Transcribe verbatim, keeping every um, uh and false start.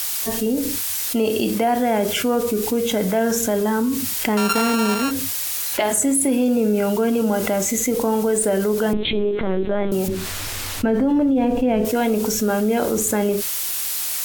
ni idara ya Chuo Kikuu cha Dar es Salaam, Tanzania. Taasisi hii ni miongoni mwa taasisi kongwe za lugha nchini Tanzania. Madhumuni yake yakiwa ni kusimamia usanifu